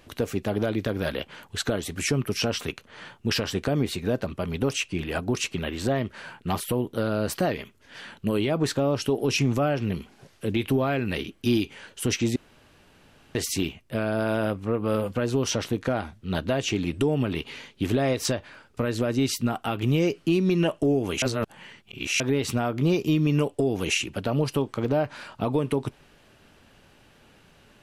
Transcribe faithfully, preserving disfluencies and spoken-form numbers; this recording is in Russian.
и так далее, и так далее. Вы скажете, при чем тут шашлык? Мы шашлыками всегда там помидорчики или огурчики нарезаем, на стол э, ставим. Но я бы сказал, что очень важным, ритуальной и с точки зрения производство шашлыка на даче или дома ли, является производить на огне именно овощи. Еще греть на огне именно овощи, потому что когда огонь только